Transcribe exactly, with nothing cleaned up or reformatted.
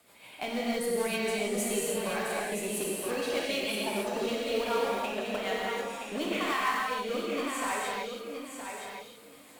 And then this brand new season for us, as you can see, free shipping and you have a twenty-four dollars payment plan. We have a European site